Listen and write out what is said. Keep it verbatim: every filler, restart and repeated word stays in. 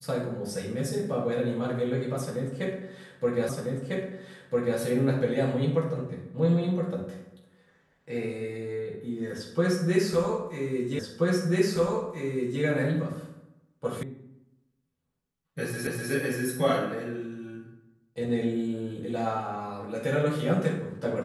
sea, como seis meses para poder animar, ver lo que pasa en Egghead, porque hace Egghead, porque va a ser unas peleas muy importantes, muy muy importantes. Eh, y después de eso, eh, después de eso eh, llegan a Elbaf, por fin. ¿Ese, ese, ese, ese es cuál? El... En el, la, la Tierra de los Gigantes, ¿te acuerdas?